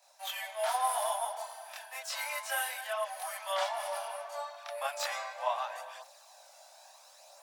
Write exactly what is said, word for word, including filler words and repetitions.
住我，你此際又回眸，問情懷。